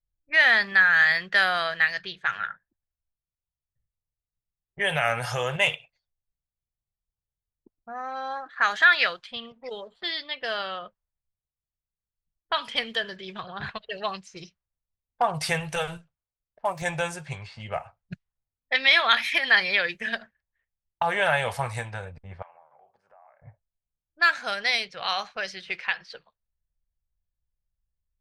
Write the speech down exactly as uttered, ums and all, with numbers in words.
越南的哪个地方啊？越南河内。哦，好像有听过，是那个放天灯的地方吗？我有点忘记。放天灯，放天灯是平溪吧？哎，没有啊，越南也有一个。啊，越南有放天灯的地方吗？我不知道哎。那河内主要会是去看什么？